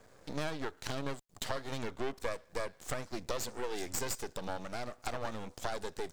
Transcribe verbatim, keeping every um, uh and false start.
now you're kind of targeting a group that, that frankly doesn't really exist at the moment. I don't, I don't want to imply that they've